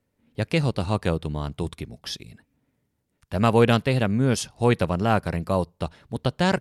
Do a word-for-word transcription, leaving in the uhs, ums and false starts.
ja kehota hakeutumaan tutkimuksiin. Tämä voidaan tehdä myös hoitavan lääkärin kautta, mutta tärkeää